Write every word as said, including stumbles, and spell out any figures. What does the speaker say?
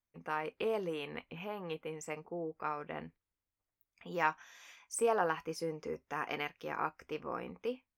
tai elin, hengitin sen kuukauden. Ja siellä lähti syntyä tämä energia-aktivointi.